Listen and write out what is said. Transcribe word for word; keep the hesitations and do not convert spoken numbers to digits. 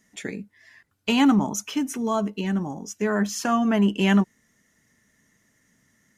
tree. Animals. Kids love animals. There are so many animals.